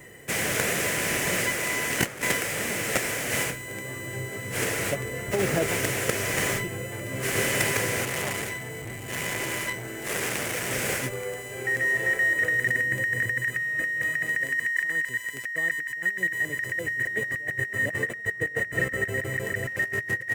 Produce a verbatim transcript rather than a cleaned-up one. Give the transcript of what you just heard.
Scientists described examining an explosive mixture.